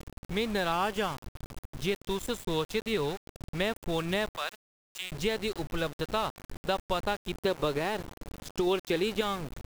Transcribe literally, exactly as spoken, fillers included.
में नराज आं जे तुस सोचदे ओ मैं फोनै पर चीजै दी उपलब्धता दा पता कीते बगैर स्टोर चली जाङ।